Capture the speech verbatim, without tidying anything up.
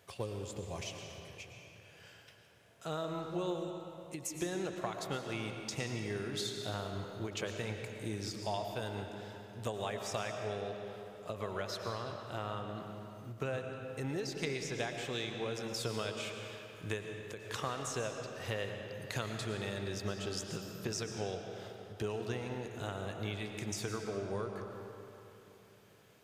close the Washington location? Um, well, it's been approximately ten years, um, which I think is often the life cycle of a restaurant. Um, but in this case, it actually wasn't so much that the concept had come to an end as much as the physical building uh, needed considerable work.